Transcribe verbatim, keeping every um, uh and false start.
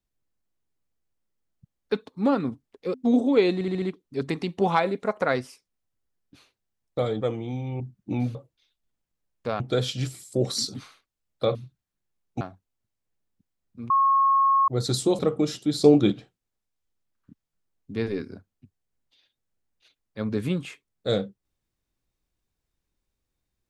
Eu- mano, eu empurro ele, ele- eu tento empurrar ele pra trás. Tá, pra mim, um, um Tá. teste de força, tá? Tá. Vai ser só a constituição dele. Beleza. É um D vinte? É.